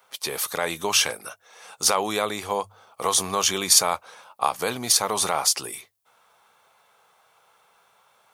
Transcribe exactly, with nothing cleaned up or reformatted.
v kraji Gošen. Zaujali ho, rozmnožili sa a veľmi sa rozrástli.